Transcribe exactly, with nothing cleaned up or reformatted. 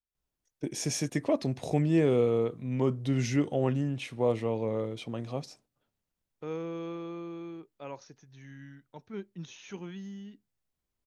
C'est- C'était quoi ton premier euh, mode de jeu en ligne, tu vois, genre euh, sur Minecraft? Euh, alors c'était du un peu une survie.